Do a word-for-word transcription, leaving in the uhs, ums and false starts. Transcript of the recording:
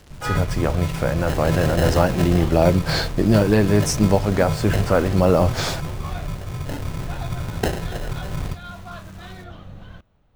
Das hat sich auch nicht verändert, weiterhin an der Seitenlinie bleiben. In der letzten Woche gab es zwischenzeitlich mal auch